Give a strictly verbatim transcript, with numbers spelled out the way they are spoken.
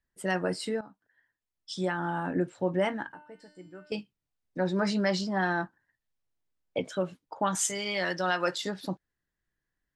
C'est la voiture qui a le problème. Après, toi, tu es bloqué. Alors, moi, j'imagine euh, être coincé euh, dans la voiture sans